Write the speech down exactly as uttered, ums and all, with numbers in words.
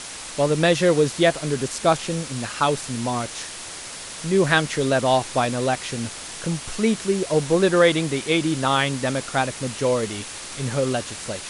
While the measure was yet under discussion in the House in March, New Hampshire led off by an election completely obliterating the eighty-nine Democratic majority in her legislature.